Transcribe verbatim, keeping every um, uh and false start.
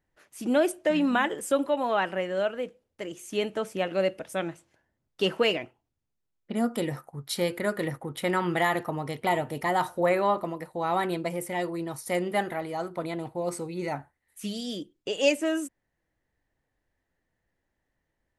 Si no estoy Ujú. mal, son como alrededor de trescientos y algo de personas que juegan. Creo que lo escuché, creo que lo escuché nombrar, como que claro, que cada juego, como que jugaban y en vez de ser algo inocente, en realidad ponían en juego su vida. Sí, e- eso es